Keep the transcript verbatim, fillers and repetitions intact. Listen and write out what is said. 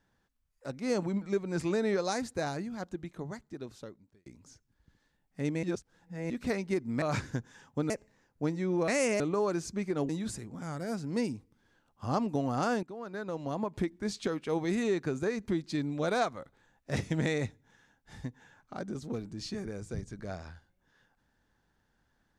Again, we live in this linear lifestyle. You have to be corrected of certain things. Amen. Just, hey, you can't get mad when the, when you uh, the Lord is speaking, and you say, "Wow, that's me. I'm going. I ain't going there no more. I'm gonna pick this church over here because they preaching whatever." Amen. I just wanted to share that. Say to God.